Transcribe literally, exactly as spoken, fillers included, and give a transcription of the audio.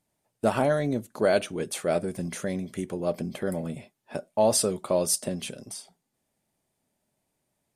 The hiring of graduates rather than training people up internally also caused tensions.